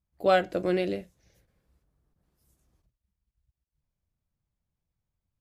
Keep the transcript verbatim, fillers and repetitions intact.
Cuarto, ponele.